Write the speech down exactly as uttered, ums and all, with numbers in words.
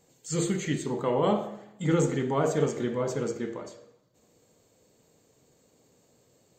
засучить рукава и разгребать, и разгребать, и разгребать.